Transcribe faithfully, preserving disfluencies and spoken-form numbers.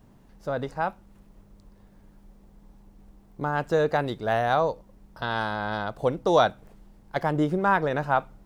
สวัสดีครับมาเจอกันอีกแล้วผลตรวจอาการดีขึ้นมากเลยนะครับ